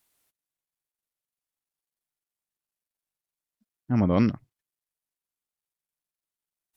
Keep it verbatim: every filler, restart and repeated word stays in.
Ah, Madonna.